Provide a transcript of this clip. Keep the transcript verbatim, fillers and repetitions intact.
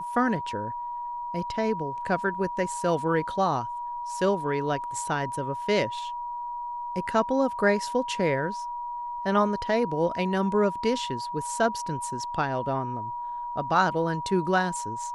Furniture: a table covered with a silvery cloth, silvery like the sides of a fish. A couple of graceful chairs, and on the table a number of dishes with substances piled on them, a bottle and two glasses.